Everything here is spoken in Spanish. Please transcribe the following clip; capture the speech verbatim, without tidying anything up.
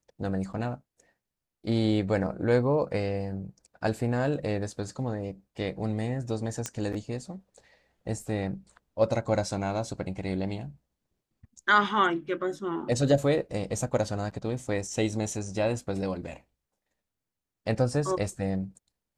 no me dijo nada. Y bueno, luego, eh, al final, eh, después como de que un mes, dos meses que le dije eso, este, otra corazonada súper increíble mía. Ajá, ¿y qué pasó? Eso ya fue, eh, esa corazonada que tuve fue seis meses ya después de volver. Entonces, Oh, este,